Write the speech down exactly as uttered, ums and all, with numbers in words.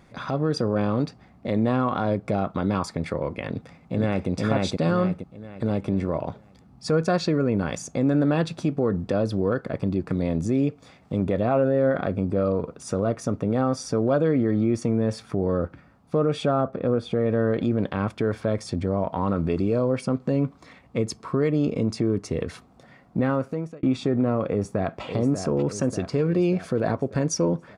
hovers around, and now I've got my mouse control again. And then I can touch down, and I can draw. So it's actually really nice. And then the Magic Keyboard does work. I can do Command Z and get out of there. I can go select something else. So whether you're using this for Photoshop, Illustrator, even After Effects to draw on a video or something, it's pretty intuitive. Now, the things that you should know is that pencil sensitivity for the Apple Pencil